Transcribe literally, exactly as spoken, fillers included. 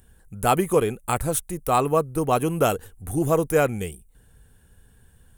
দাবি করেন আঠাশটি তালবাদ্য বাজনদার ভূভারতে আর নেই